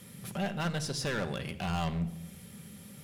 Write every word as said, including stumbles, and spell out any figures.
Not necessarily. Um,